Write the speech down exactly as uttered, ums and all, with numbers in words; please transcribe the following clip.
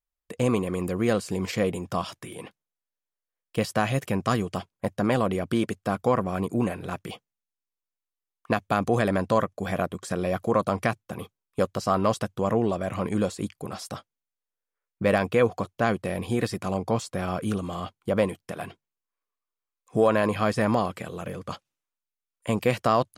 Eminemin The Real Slim Shadyn tahtiin. Kestää hetken tajuta, että melodia piipittää korvaani unen läpi. Näppään puhelimen torkkuherätykselle ja kurotan kättäni, jotta saan nostettua rullaverhon ylös ikkunasta. Vedän keuhkot täyteen hirsitalon kosteaa ilmaa ja venyttelen. Huoneeni haisee maakellarilta. En kehtaa ottaa